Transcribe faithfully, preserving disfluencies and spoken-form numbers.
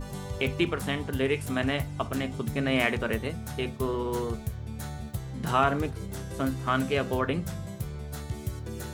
अस्सी percent lyrics मैंने अपने खुद के नए ऐड करे थे, एक धार्मिक संस्थान के अकॉर्डिंग